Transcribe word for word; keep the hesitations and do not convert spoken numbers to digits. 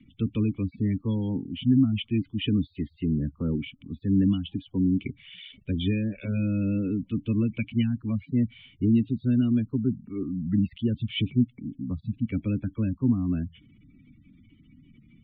to tolik vlastně jako, už nemáš ty zkušenosti s tím, jako už prostě nemáš ty vzpomínky. Takže to, tohle tak nějak vlastně je něco, co je nám jakoby blízký a co všichni vlastně v té kapele takhle jako máme.